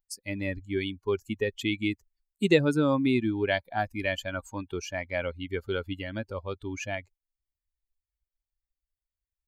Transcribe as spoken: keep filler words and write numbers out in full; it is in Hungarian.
az energiaimport kitettségét, idehaza a mérőórák átírásának fontosságára hívja fel a figyelmet a hatóság.